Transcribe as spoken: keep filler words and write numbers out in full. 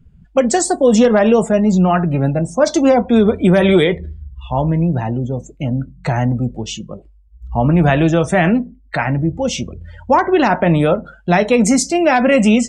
But just suppose your value of n is not given, then first we have to evaluate how many values of n can be possible. How many values of n can be possible. What will happen here? Like existing average is